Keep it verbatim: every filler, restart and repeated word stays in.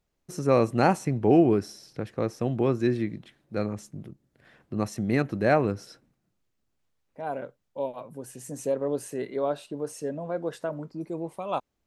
crianças, elas nascem boas? Tu acha que elas são boas desde de- da nas- do, do nascimento delas? Cara, ó, vou ser sincero pra você, eu acho que você não vai gostar muito do que eu vou falar.